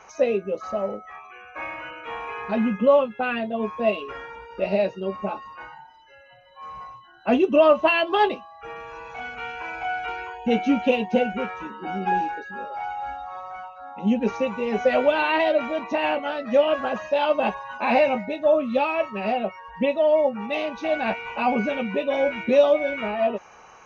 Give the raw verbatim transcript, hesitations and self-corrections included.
save your soul? Are you glorifying those things that has no profit? Are you glorifying money that you can't take with you when you leave this world? And you can sit there and say, well, I had a good time. I enjoyed myself. I, I had a big old yard, and I had a big old mansion. I, I was in a big old building. I had a